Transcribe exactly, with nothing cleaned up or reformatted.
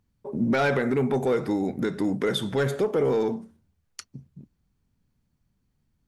Va a depender un poco de tu, de tu presupuesto, pero